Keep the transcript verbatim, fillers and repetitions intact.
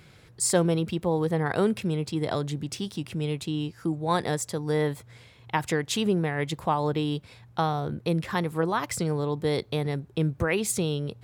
so many people within our own community, the L G B T Q community, who want us to live after achieving marriage equality um, in kind of relaxing a little bit and uh, embracing